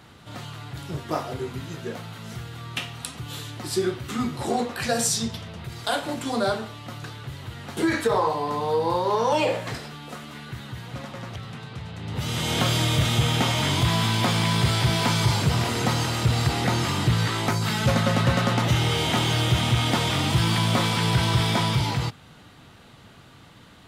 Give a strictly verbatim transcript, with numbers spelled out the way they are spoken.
On part à l'oblige. C'est le plus gros classique incontournable. Putain!